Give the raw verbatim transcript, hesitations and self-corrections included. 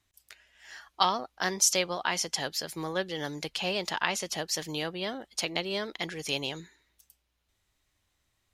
All unstable isotopes of molybdenum decay into isotopes of niobium, technetium, and ruthenium.